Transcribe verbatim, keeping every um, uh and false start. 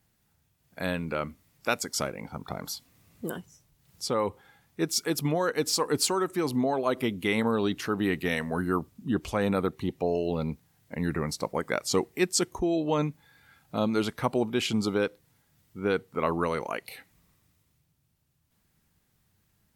And um, that's exciting sometimes. Nice. So it's it's more it's it sort of feels more like a gamerly trivia game where you're you're playing other people and, and you're doing stuff like that. So it's a cool one. Um, there's a couple of editions of it that that I really like.